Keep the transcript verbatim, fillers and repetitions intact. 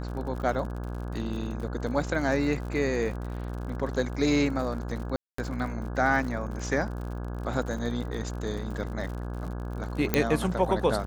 es un poco caro, y lo que te muestran ahí es que no importa el clima, donde te encuentres, una montaña, donde sea, vas a tener este internet, ¿no? Las Sí, e- comunidades van es a un estar poco cos- conectadas.